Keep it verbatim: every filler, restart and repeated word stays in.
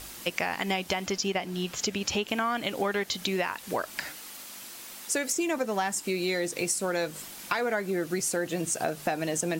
like a, an identity that needs to be taken on in order to do that work. So we've seen over the last few years a sort of, I would argue, a resurgence of feminism and